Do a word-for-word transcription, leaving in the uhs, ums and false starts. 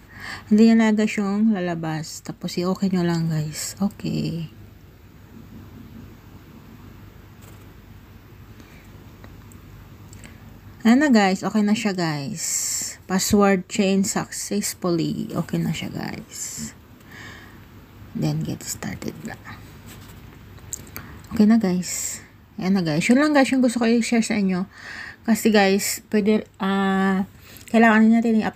Hindi niya lagas yung lalabas. Tapos i-okay nyo lang guys. Okay. Ano na guys, okay na siya guys. Password change successfully. Okay na siya guys. Then get started na. Okay na guys. Ayan na guys. Yun lang guys yung gusto ko i-share sa inyo. Kasi guys, pwede, ah, uh, kailangan natin i-upload